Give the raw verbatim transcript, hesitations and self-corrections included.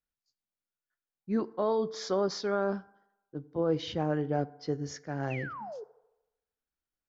"You old sorcerer!" the boy shouted up to the sky.